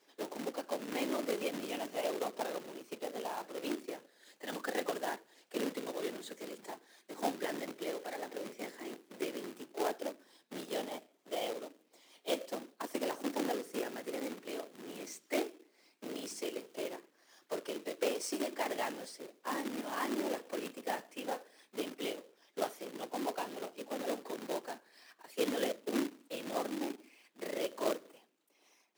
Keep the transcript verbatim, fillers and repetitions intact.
Nos convoca con menos de diez millones de euros para los municipios de la provincia. Tenemos que recordar que el último gobierno socialista dejó un plan de empleo para la provincia de Jaén de veinticuatro millones de euros. Esto hace que la Junta de Andalucía en materia de empleo ni esté ni se le espera, porque el P P sigue cargándose año a año las políticas activas de empleo. Lo hace no convocándolos y cuando los convoca haciéndole un enorme recorte.